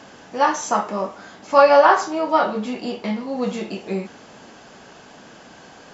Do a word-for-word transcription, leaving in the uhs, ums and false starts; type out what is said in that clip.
Last supper. For your last meal what would you eat and who would you eat with?